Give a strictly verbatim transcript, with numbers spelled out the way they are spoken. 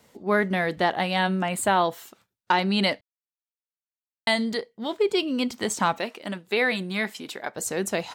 word nerd that I am myself, I mean it. And we'll be digging into this topic in a very near future episode, so I